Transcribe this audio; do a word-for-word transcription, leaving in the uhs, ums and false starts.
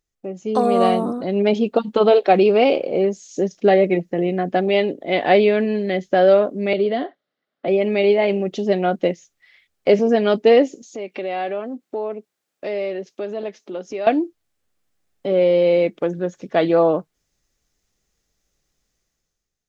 Pues sí, mira, en, O, en México todo el Caribe es, es playa cristalina. También eh, hay un estado, Mérida, ahí en Mérida hay muchos cenotes. Esos cenotes se crearon por, eh, después de la explosión, eh, pues ves que cayó